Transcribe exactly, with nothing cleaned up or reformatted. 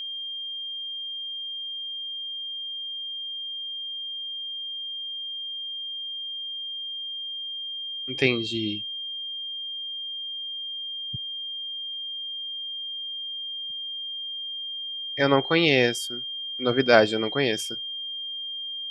Entendi. Eu não conheço. Novidade, eu não conheço.